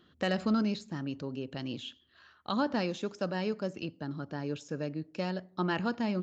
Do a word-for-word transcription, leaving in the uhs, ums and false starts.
telefonon és számítógépen is. A hatályos jogszabályok az éppen hatályos szövegükkel, a már hatályon